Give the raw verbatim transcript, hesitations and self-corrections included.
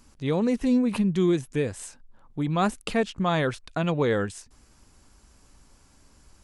The only thing we can do is this. We must catch Myers unawares.